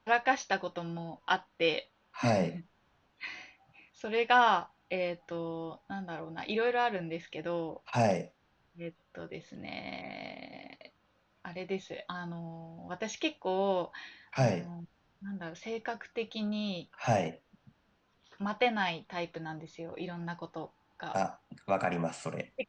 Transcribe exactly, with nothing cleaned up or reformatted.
らかしたこともあって、はい。それが、えっと、なんだろうな、いろいろあるんですけど、はい。えっとですね、あれです。あの、私結構、はい。あの、なんだろう、性格的にはい。待てないタイプなんですよ。いろんなことが。あ、わかります、それ。